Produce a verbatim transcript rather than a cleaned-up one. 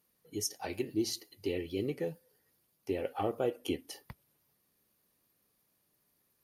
ist eigentlich derjenige, der Arbeit gibt.